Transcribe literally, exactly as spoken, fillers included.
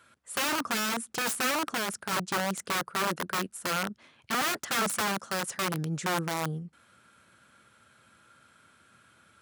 "Santa Claus, dear Santa Claus," cried Jimmy Scarecrow with a great sob, and that time Santa Claus heard him and drew rein.